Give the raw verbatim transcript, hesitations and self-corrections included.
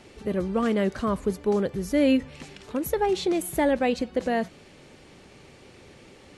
that a rhino calf was born at the zoo, conservationists celebrated the birth